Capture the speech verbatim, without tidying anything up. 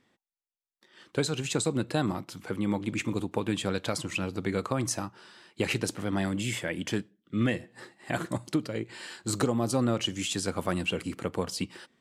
To jest oczywiście osobny temat, pewnie moglibyśmy go tu podjąć, ale czas już nasz dobiega końca. Jak się te sprawy mają dzisiaj i czy my, jako tutaj zgromadzone oczywiście zachowanie wszelkich proporcji,